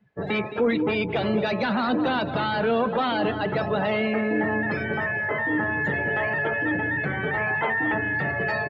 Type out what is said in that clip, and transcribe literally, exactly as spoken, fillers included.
उल्टी गंगा यहाँ का कारोबार अजब है।